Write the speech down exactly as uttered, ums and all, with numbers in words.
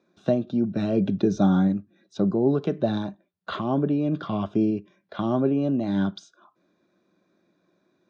thank you bag design. So go look at that. Comedy and coffee, comedy and naps.